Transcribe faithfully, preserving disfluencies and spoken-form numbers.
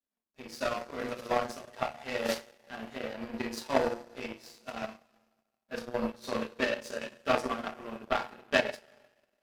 piece up, where the lines are cut here and here, and we do this whole piece um, as one solid bit, so it does line up along the back of the bed.